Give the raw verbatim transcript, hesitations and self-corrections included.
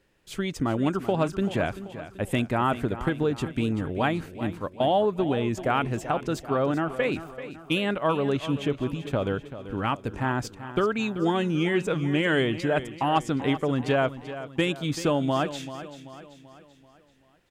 To my wonderful husband, Jeff, I thank God for the privilege of being your wife and for all of the ways God has helped us grow in our faith and our relationship with each other throughout the past thirty-one years of marriage. That's awesome, April and Jeff. Thank you so much.